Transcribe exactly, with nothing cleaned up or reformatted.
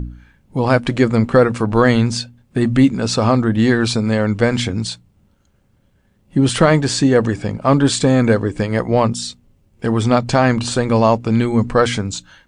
We'll have to give them credit for brains. They've beaten us a hundred years in their inventions. He was trying to see everything, understand everything, at once. There was not time to single out the new impressions